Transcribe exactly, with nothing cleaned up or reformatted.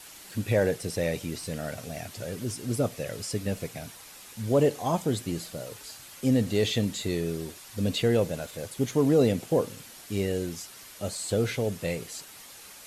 compared it to, say, a Houston or an Atlanta. It was it was up there. It was significant. What it offers these folks, in addition to the material benefits, which were really important, is a social base.